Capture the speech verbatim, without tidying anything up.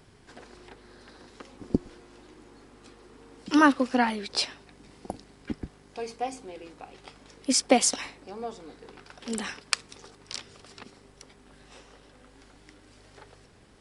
Marko Kraljević. To iz pesme ili iz bajke? Iz pesme. Jel možemo da vidimo? Da.